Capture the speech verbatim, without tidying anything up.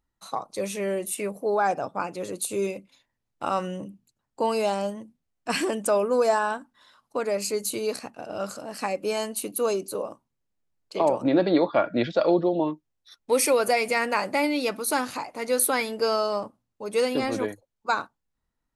好，就是去户外的话，就是去嗯公园走路呀，或者是去海呃和海边去坐一坐这哦，种。你那边有海？你是在欧洲吗？不是我在加拿大，但是也不算海，它就算一个，我觉得应该是湖对不对？吧。